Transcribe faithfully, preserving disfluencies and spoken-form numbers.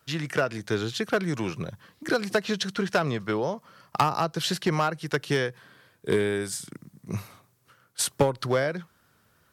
Wzięli, kradli te rzeczy, kradli różne. I kradli takie rzeczy, których tam nie było, a, a te wszystkie marki takie y, sportwear,